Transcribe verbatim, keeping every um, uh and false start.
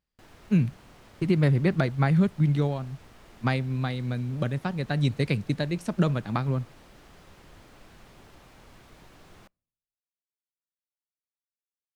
Ừ. Thế thì mày phải biết bài My Heart Will Go On. Mày mày mà bật lên phát người ta nhìn thấy cảnh Titanic sắp đâm vào tảng băng luôn.